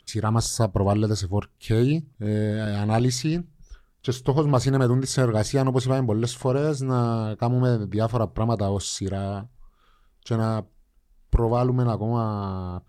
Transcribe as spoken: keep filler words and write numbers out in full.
Η σειρά μας θα προβάλλεται σε φορ κέι ε, ανάλυση και στόχος μας είναι με την συνεργασία, όπως είπαμε πολλές φορές, να κάνουμε διάφορα πράγματα ως σειρά και να προβάλλουμε ακόμα